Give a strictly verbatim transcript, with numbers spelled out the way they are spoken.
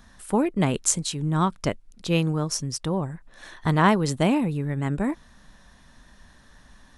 fortnight since you knocked at Jane Wilson's door, and I was there, you remember?"